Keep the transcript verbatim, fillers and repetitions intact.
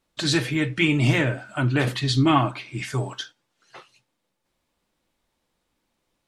as if he had been here and left his mark, he thought.